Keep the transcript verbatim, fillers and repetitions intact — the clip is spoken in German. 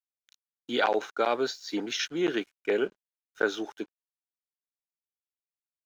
Die Aufgabe ist ziemlich schwierig, gell? Versuchte